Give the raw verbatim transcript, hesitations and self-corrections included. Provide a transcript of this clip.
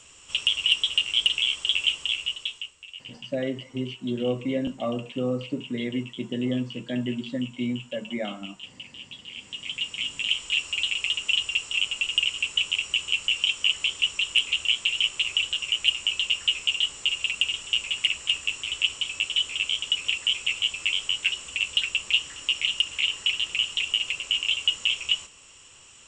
Side his European outflows to play with Italian second division team Fabriano.